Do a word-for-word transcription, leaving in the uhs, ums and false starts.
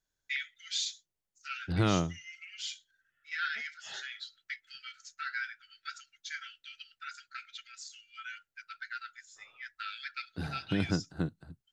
euros, sabe? Aham. Juros. E aí eu falei, gente, não tem como eu te pagar, então vamos fazer um mutirão todo, vamos trazer um cabo de vassoura, tentar pegar na vizinha e tal. Aí tava combinado isso.